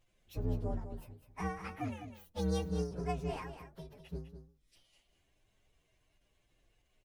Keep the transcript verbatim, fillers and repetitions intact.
čo nebolo napísané. A ako niekto uvažuje autor tejto knihy?